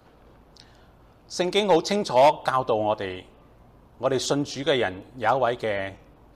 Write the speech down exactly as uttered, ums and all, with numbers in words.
聖經好清楚教導我哋，我哋信主嘅人有一位嘅